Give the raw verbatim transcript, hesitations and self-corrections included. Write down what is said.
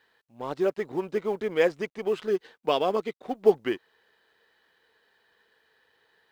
মাঝরাতে ঘুম থেকে উঠে ম্যাচ দেখতে বসলে বাবা আমাকে খুব বকবে।